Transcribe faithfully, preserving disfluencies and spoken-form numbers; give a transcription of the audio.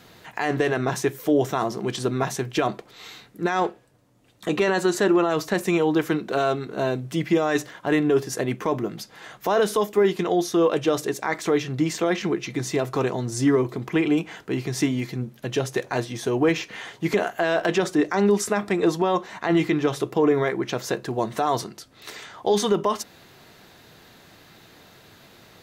and then a massive four thousand, which is a massive jump. Now, again, as I said, when I was testing all different um, uh, D P Is, I didn't notice any problems. Via the software, you can also adjust its acceleration, deceleration, which you can see I've got it on zero completely, but you can see you can adjust it as you so wish. You can uh, adjust the angle snapping as well, and you can adjust the polling rate, which I've set to one thousand. Also, the button